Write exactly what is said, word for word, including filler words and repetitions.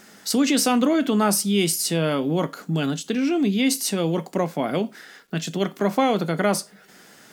В случае с Android у нас есть Work Managed режим и есть Work Profile. Значит, Work Profile – это как раз